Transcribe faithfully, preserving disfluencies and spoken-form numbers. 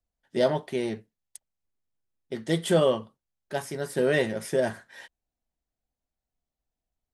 Digamos que el techo casi no se ve, o sea,